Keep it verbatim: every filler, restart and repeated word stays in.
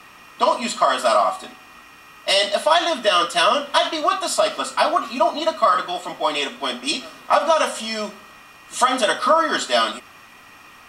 don't use cars that often. And if I lived downtown, I'd be with the cyclist. I would. You don't need a car to go from point A to point B. I've got a few friends that are couriers down here.